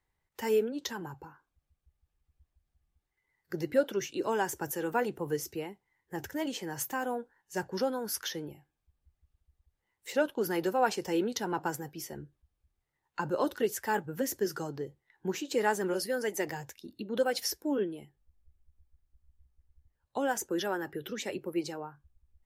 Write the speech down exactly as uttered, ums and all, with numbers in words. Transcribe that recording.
Tajemnicza mapa. Gdy Piotruś i Ola spacerowali po wyspie, natknęli się na starą, zakurzoną skrzynię. W środku znajdowała się tajemnicza mapa z napisem: aby odkryć skarb Wyspy Zgody, musicie razem rozwiązać zagadki i budować wspólnie. Ola spojrzała na Piotrusia i powiedziała: